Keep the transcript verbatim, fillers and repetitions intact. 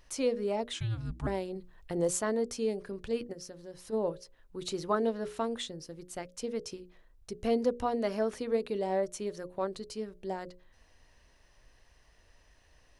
of the action of the brain and the sanity and completeness of the thought, which is one of the functions of its activity, depend upon the healthy regularity of the quantity of blood